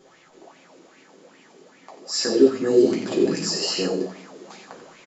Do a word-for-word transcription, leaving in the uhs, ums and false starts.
Салют на И, привет, сосед.